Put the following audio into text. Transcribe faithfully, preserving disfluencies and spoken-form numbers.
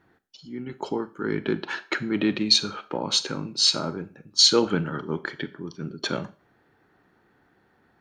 The unincorporated communities of Bosstown, Sabin, and Sylvan are located within the town.